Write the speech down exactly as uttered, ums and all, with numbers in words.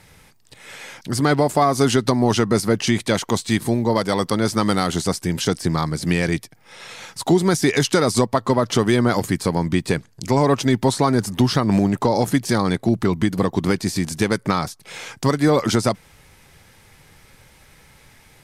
Sme vo fáze, že to môže bez väčších ťažkostí fungovať, ale to neznamená, že sa s tým všetci máme zmieriť. Skúsme si ešte raz zopakovať, čo vieme o Ficovom byte. Dlhoročný poslanec Dušan Muňko oficiálne kúpil byt v roku dvetisícdevätnásť. Tvrdil, že za